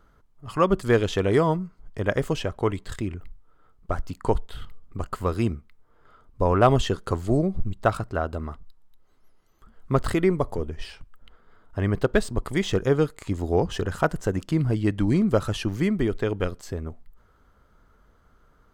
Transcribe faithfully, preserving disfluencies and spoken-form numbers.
אנחנו לא בטבריה של היום, אלא איפה שהכל התחיל. בעתיקות, בקברים, בעולם אשר קבור מתחת לאדמה. מתחילים בקודש. אני מטפס בכביש של עבר קברו של אחד הצדיקים הידועים והחשובים ביותר בארצנו.